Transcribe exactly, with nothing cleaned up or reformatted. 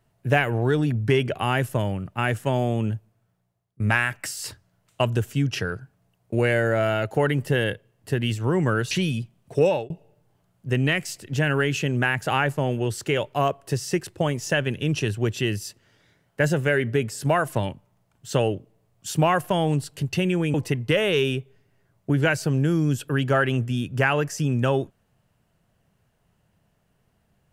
that really big iPhone, iPhone Max of the future, where uh, according to, to these rumors, Xi Kuo, the next generation Max iPhone will scale up to six point seven inches, which is, that's a very big smartphone. So smartphones continuing. Today, we've got some news regarding the Galaxy Note